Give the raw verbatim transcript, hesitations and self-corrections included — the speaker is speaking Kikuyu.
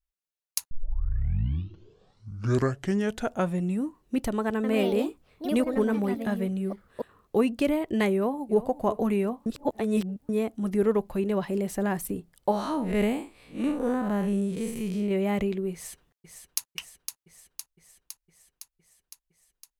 Kenyatta Avenue mita magana meri ni ukuna Moi Avenue. Uingire nayo guoko kwa urio anyinye muthiururuko-ini wa Haile Selassie. O mbere ni ya railways.